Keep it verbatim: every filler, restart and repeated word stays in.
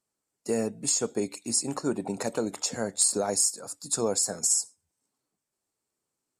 The bishopric is included in Catholic Church's list of titular sees.